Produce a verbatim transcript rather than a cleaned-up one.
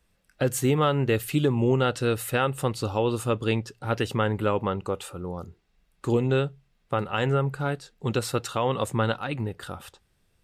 Als Seemann, der viele Monate fern von zu Hause verbringt, hatte ich meinen Glauben an Gott verloren. Gründe waren Einsamkeit und das Vertrauen auf meine eigene Kraft.